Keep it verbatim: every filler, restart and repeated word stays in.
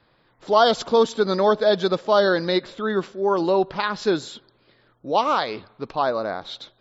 Fly us close to the north edge of the fire and make three or four low passes. Why? The pilot asked.